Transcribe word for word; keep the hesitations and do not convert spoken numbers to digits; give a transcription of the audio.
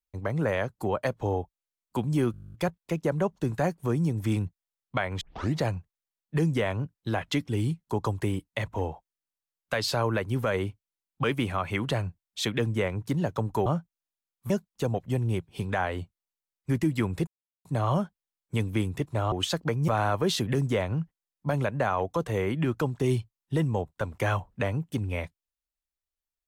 bán lẻ của Apple, cũng như cách các giám đốc tương tác với nhân viên, bạn sẽ thấy rằng đơn giản là triết lý của công ty Apple. Tại sao là như vậy? Bởi vì họ hiểu rằng sự đơn giản chính là công cụ nhất cho một doanh nghiệp hiện đại. Người tiêu dùng thích nó, nhân viên thích nó sắc bén nhất, và với sự đơn giản, ban lãnh đạo có thể đưa công ty lên một tầm cao đáng kinh ngạc.